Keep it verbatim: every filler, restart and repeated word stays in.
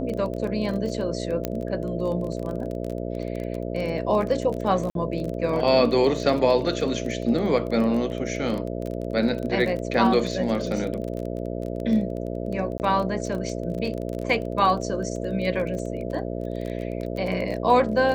Bir doktorun yanında çalışıyordum. Kadın doğum uzmanı. Ee, orada çok fazla mobbing gördüm. Aa doğru, sen Bağlı'da çalışmıştın değil mi? Bak ben onu unutmuşum. Ben direkt evet, kendi ofisim var sanıyordum. Yok, Bağlı'da çalıştım. Bir tek Bağlı çalıştığım yer orasıydı. Ee, orada